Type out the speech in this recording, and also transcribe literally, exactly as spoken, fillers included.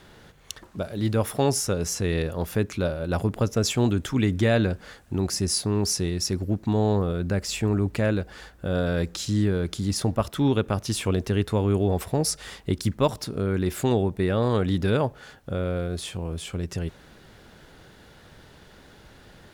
Bah, Leader France, c'est en fait la, la représentation de tous les G A L. Donc, ce sont ces, ces groupements euh, d'action locale euh, qui, euh, qui sont partout répartis sur les territoires ruraux en France et qui portent euh, les fonds européens euh, Leader euh, sur, sur les territoires.